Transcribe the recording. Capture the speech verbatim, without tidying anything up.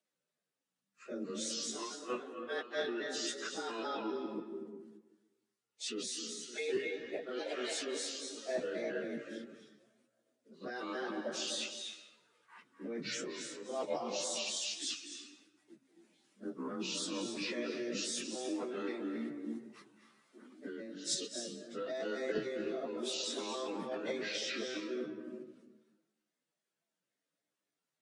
from the summer madness come to spirit versus earth, vanish, which was lost. The merciless morning is a day of salvation.